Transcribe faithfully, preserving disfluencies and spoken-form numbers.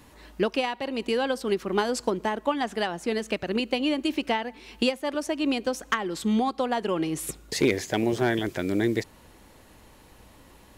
lo que ha permitido a los uniformados contar con las grabaciones que permiten identificar y hacer los seguimientos a los motoladrones. Sí, estamos adelantando una investigación